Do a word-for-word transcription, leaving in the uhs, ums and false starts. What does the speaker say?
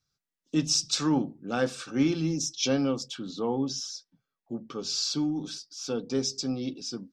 It's true, life really is generous to those who pursue their destiny